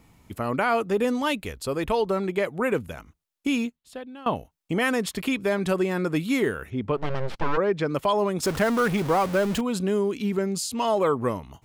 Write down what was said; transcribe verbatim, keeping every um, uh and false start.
He found out they didn't like it, so they told him to get rid of them. He said no. He managed to keep them till the end of the year. He put them in storage, and the following September he brought them to his new, even smaller room.